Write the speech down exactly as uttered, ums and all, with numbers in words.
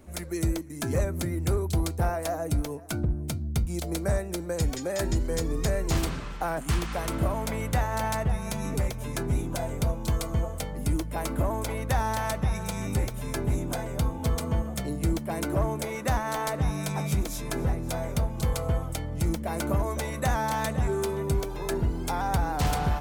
Every baby, every no go tire you. Give me many, many, many, many, many. And you can call me daddy, make you be my mama. You can call me daddy, make you be my mama. You can call me daddy, I treat you like my mama. You can call me daddy, oh, ah.